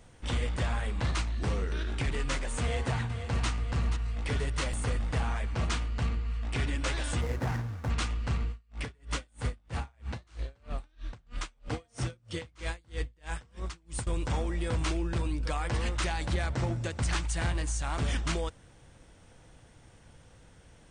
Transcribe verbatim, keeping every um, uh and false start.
탄탄한 삶